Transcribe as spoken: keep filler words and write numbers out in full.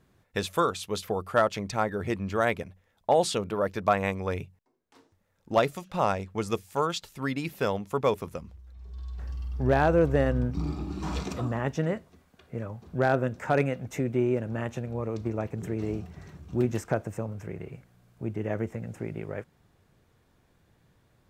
His first was for Crouching Tiger, Hidden Dragon, also directed by Ang Lee. Life of Pi was the first three D film for both of them. Rather than imagine it, you know, rather than cutting it in two D and imagining what it would be like in three D, we just cut the film in three D. We did everything in three D, right?